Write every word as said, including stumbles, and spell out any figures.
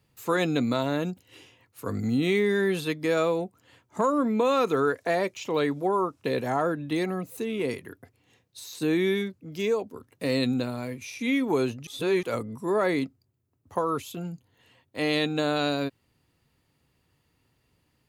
friend of mine from years ago. Her mother actually worked at our dinner theater, Sue Gilbert, and uh, she was just a great person. And uh,